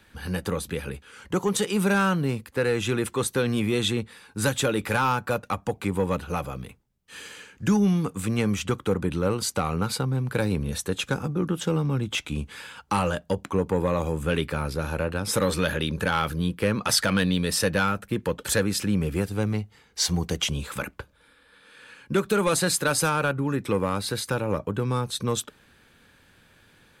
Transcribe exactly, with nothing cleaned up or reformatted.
hned rozběhly. Dokonce i vrány, které žily v kostelní věži, začaly krákat a pokyvovat hlavami. Dům, v němž doktor bydlel, stál na samém kraji městečka a byl docela maličký, ale obklopovala ho veliká zahrada s rozlehlým trávníkem a s kamennými sedátky pod převislými větvemi smutečních vrb. Doktorova sestra Sára Důlitlová se starala o domácnost,